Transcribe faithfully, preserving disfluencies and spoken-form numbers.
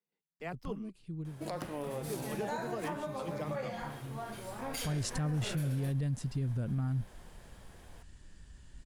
by establishing the identity of that man.